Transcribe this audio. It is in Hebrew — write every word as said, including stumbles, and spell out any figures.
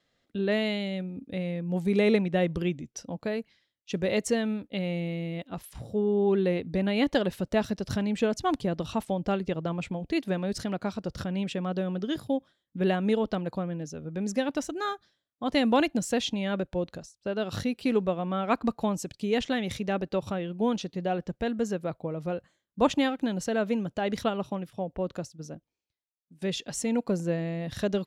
למובילי למידה היברידית, אוקיי? שבעצם אה, הפכו בין היתר לפתח את התכנים של עצמם, כי ההדרכה פרונטלית ירדה משמעותית, והם היו צריכים לקחת את התכנים שהם עד היום הדריכו, ולהמיר אותם לכל מיני זה. ובמסגרת הסדנה, אמרתי להם, בוא נתנסה שנייה בפודקאסט, בסדר? הכי כאילו ברמה, רק בקונספט, כי יש להם יחידה בתוך הארגון שתדע לטפל בזה והכל, אבל בוא שנייה רק ננסה להבין מתי בכלל נכון לבחור פודקאסט בזה. ועשינו כזה חדר